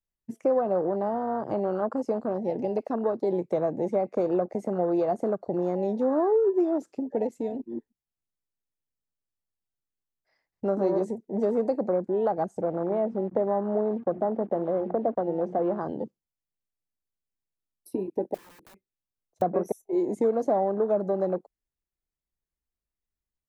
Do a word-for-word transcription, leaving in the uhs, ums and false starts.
Es que bueno, una en una ocasión conocí a alguien de Camboya y literal decía que lo que se moviera se lo comían y yo, ay Dios, qué impresión. No sé, yo, sí- yo siento que por ejemplo la gastronomía es un tema muy importante a tener en cuenta cuando uno está viajando. O Sí, total. sea, porque Pues si, si uno se va a un lugar donde no